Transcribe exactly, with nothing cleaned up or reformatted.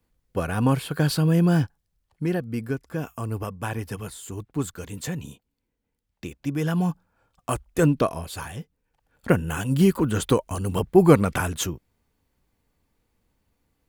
परामर्शका समयमा मेरा विगतका अनुभवबारे जब सोधपुछ गरिन्छ नि, त्यतिबेला म अत्यन्त असहाय र नाङ्गिएको जस्तो अनुभव पो गर्न थाल्छु।